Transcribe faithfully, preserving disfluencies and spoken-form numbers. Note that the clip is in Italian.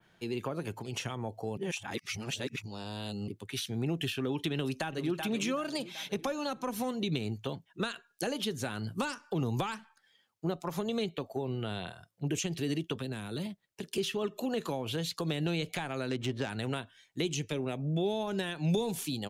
E vi ricordo che cominciamo con di pochissimi minuti sulle ultime novità degli ultimi giorni e poi un approfondimento. Ma la legge Zan va o non va? Un approfondimento con un docente di diritto penale, perché su alcune cose, siccome a noi è cara la legge Zan, è una legge per una buona, un buon fine,